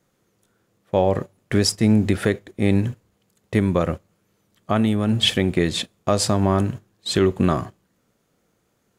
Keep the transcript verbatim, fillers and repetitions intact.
For twisting defect in timber, uneven shrinkage, असमान सिळुकना.